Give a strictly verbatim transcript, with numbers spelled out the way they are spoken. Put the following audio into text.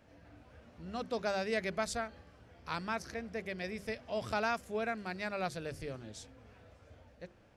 Noto cada día que pasa a más gente que me dice ojalá fueran mañana las elecciones.